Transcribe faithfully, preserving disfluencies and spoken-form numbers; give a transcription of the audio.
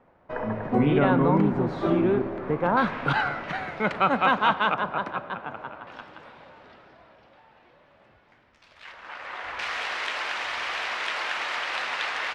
ミラのみぞ知るってか。